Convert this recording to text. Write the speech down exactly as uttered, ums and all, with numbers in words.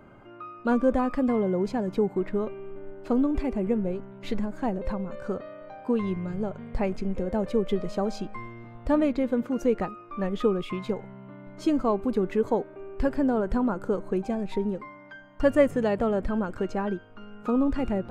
马格达看到了楼下的救护车，房东太太认为是他害了汤马克，故意隐瞒了他已经得到救治的消息。他为这份负罪感难受了许久。幸好不久之后，他看到了汤马克回家的身影。他再次来到了汤马克家里，房东太太把